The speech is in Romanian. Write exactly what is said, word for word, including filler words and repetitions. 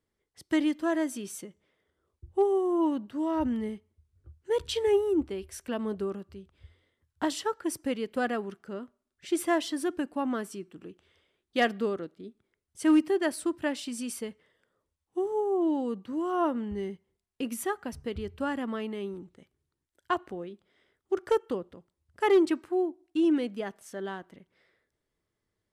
Sperietoarea zise: "O, Doamne!" "Mergi înainte!" exclamă Dorothy. Așa că sperietoarea urcă și se așeză pe coama zidului, iar Dorothy se uită deasupra și zise: "O, Doamne!" exact ca sperietoarea mai înainte. Apoi urcă Toto, care începu imediat să latre.